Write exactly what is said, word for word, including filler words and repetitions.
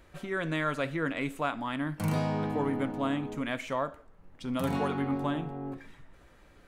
here and there as I hear an A flat minor, the chord we've been playing, to an F sharp, which is another chord that we've been playing.